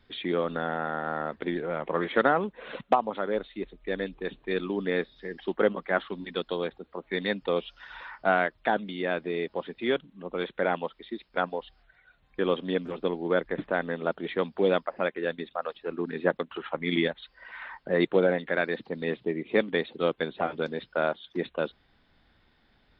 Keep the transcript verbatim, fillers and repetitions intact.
provisional. Vamos a ver si efectivamente este lunes el Supremo, que ha asumido todos estos procedimientos, uh, cambia de posición. Nosotros esperamos que sí, esperamos que los miembros del Gobierno que están en la prisión puedan pasar aquella misma noche del lunes ya con sus familias eh, y puedan encarar este mes de diciembre, sobre todo pensando en estas fiestas